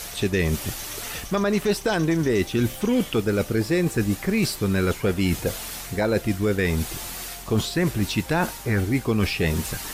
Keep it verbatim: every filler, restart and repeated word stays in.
precedenti, ma manifestando invece il frutto della presenza di Cristo nella sua vita, Galati due venti, con semplicità e riconoscenza,